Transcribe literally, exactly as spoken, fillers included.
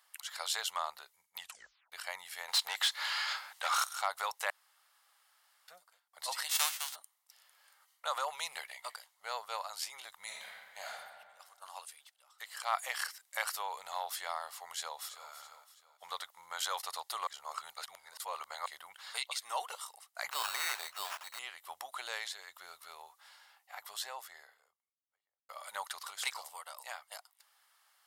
Dus ik ga zes maanden niet op, geen events, niks. Dan ga ik wel tijd... Okay. Ook geen socials dan? Nou, wel minder, denk ik. Okay. Wel, wel aanzienlijk minder, ja. Dat wordt dan een half uurtje per dag. Ik ga echt, echt wel een half jaar voor mezelf... Uh, omdat ik mezelf dat al te lang is. Nog een keer doen. Is het nodig? Of? Nou, ik wil leren, ik wil leren, ik wil boeken lezen. Ik wil, ik wil, ja, ik wil zelf weer... Uh, en ook tot rust prikkeld worden ook. Ja. ja.